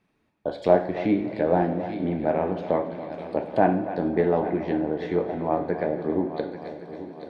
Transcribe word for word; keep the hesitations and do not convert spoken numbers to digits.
És clar que així, cada any minvarà l'estoc, per tant també l'autogeneració anual de cada producte.